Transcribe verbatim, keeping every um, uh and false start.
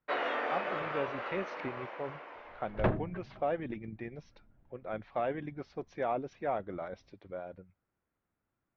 Am Universitätsklinikum kann der Bundesfreiwilligendienst und ein freiwilliges soziales Jahr geleistet werden.